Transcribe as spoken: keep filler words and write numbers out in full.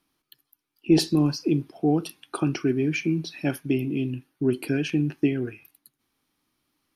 His most important contributions have been in recursion theory.